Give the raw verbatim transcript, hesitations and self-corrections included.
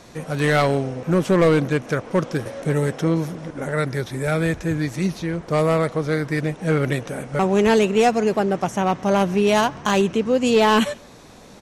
Ha llegado no solamente el transporte, pero esto, la grandiosidad de este edificio, todas las cosas que tiene, es bonita. Una buena alegría porque cuando pasabas por las vías, ahí te podías